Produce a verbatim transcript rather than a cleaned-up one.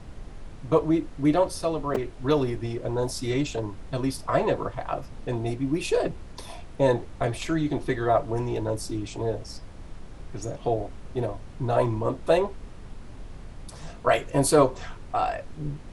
but we, we don't celebrate really the Annunciation, at least I never have, and maybe we should. And I'm sure you can figure out when the Annunciation is, because that whole, you know, nine month thing. Right. And so uh,